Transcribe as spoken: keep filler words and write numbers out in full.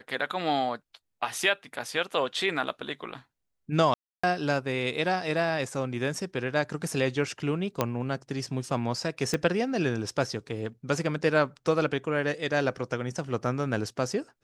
que era como asiática, ¿cierto? O china la película. No, la la de era, era estadounidense, pero era, creo que salía George Clooney con una actriz muy famosa que se perdían en el, espacio, que básicamente era, toda la película era, era la protagonista flotando en el espacio.